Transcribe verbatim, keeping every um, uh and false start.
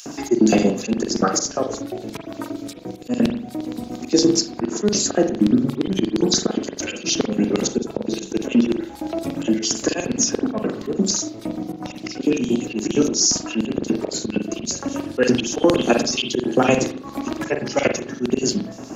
Titanium findet is myself. And because it's at first sight, it really looks like a traditional universal opposite, but when you understand how it works, it really reveals unlimited possibilities. Whereas before you had to see to apply it, you had to try to do this